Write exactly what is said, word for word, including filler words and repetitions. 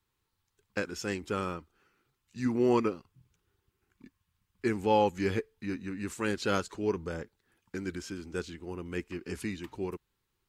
at the same time, you want to involve your, your your franchise quarterback in the decision that you're going to make if he's your quarterback.